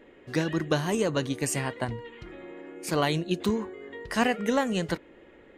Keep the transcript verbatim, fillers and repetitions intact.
gak berbahaya bagi kesehatan. Selain itu, karet gelang yang ter